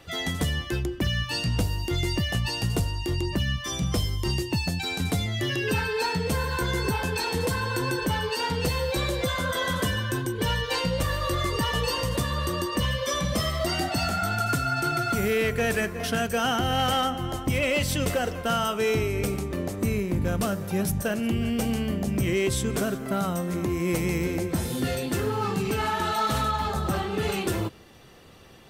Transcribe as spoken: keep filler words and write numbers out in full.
ഏകരക്ഷകാ യേശു കർത്താവേ, ഏകമധ്യസ്ഥൻ യേശു കർത്താവേ.